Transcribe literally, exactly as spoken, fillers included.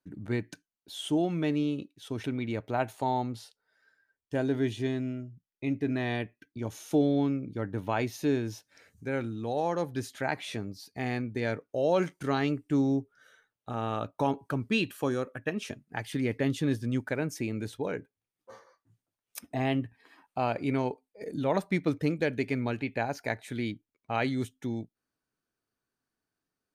with so many social media platforms, television, internet, your phone, your devices, there are a lot of distractions, and they are all trying to uh, com- compete for your attention. Actually, attention is the new currency in this world. And uh, you know a lot of people think that they can multitask. Actually, I used to